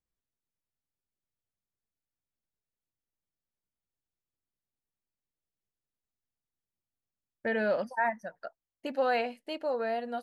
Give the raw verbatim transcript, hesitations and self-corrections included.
Pero, o sea, eso, tipo es tipo ver, no